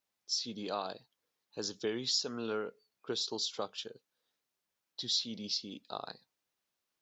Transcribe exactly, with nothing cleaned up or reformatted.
C D I, has a very similar crystal structure to C D C I.